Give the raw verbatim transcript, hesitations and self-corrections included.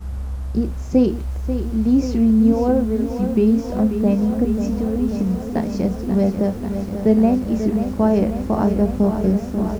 It said lease renewal will be based on planning considerations such as whether the land is required for other purposes.